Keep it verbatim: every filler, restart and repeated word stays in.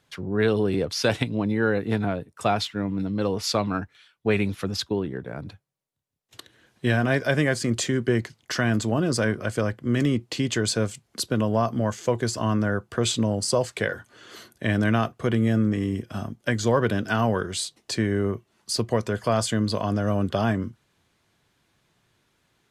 It's really upsetting when you're in a classroom in the middle of summer waiting for the school year to end. Yeah, and I, I think I've seen two big trends. One is I, I feel like many teachers have spent a lot more focus on their personal self-care, and they're not putting in the um, exorbitant hours to support their classrooms on their own dime.